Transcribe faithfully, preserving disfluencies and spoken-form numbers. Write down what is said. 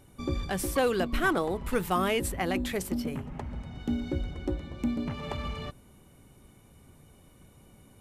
A solar panel provides electricity.